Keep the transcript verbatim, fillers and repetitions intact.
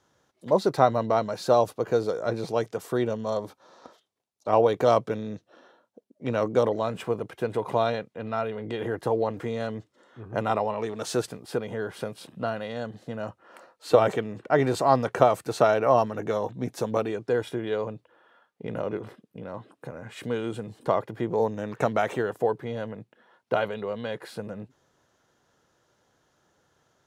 Most of the time I'm by myself because I I just like the freedom of I'll wake up and, you know, go to lunch with a potential client and not even get here till one p m, Mhm. and I don't wanna leave an assistant sitting here since nine a m, you know? So I can I can just on the cuff decide, "Oh, I'm gonna go meet somebody at their studio," and, you know, to, you know, kinda schmooze and talk to people, and then come back here at four p m and dive into a mix, and then